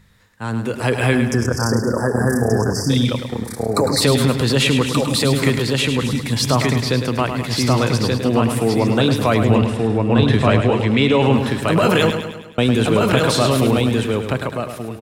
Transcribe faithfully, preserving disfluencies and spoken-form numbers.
And how, how does it and he got himself in a position where he got himself in a position where he can start in centre back, you can start in centre back. one four one nine five one four one nine two five. What have you made of him? And whatever else. Mind as well. Pick up that phone. Mind as well. Pick up that phone.